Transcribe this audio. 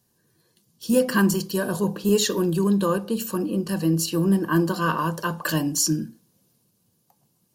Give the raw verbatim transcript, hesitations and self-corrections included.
Hier kann sich die Europäische Union deutlich von Interventionen anderer Art abgrenzen.